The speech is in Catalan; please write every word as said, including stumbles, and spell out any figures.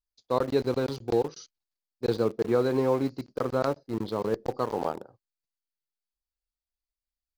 Història de l'esbós des del període neolític tardà fins a l'època romana.